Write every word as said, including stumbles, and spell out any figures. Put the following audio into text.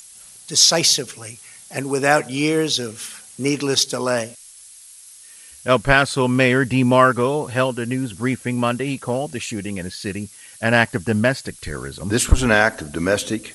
decisively and without years of needless delay. El Paso Mayor DeMargo held a news briefing Monday. He called the shooting in his city an act of domestic terrorism. This was an act of domestic